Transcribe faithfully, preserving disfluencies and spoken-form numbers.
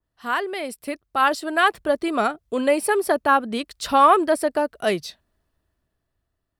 हालमे स्थित पार्श्वनाथ प्रतिमा उन्नैसम शताब्दीक छअम दशकक अछि।